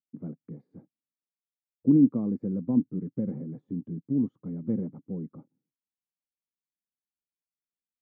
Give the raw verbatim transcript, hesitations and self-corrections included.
välkkeessä. Kuninkaalliselle vampyyriperheelle syntyi pulska ja verevä poika.